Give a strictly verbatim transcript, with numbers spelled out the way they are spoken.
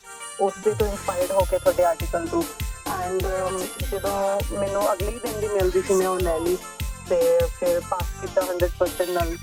ਉਸ ਦੇ ਤੋਂ ਇੰਸਪਾਇਰਡ ਹੋ ਕੇ ਤੁਹਾਡੇ ਆਰਟੀਕਲ ਤੋਂ। ਐਂਡ ਜਦੋਂ ਮੈਨੂੰ ਅਗਲੇ ਹੀ ਦਿਨ ਦੀ ਮਿਲਦੀ ਸੀ ਮੈਂ ਉਹ ਲੈ ਲਈ ਅਤੇ ਫਿਰ ਪਾਸ ਕੀਤਾ ਹੰਡਰਡ ਪਰਸੈਂਟ ਨਾਲ।